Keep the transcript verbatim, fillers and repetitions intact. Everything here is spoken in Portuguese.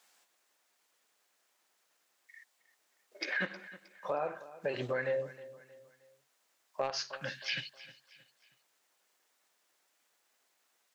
Claro, Redburn é clássico, né?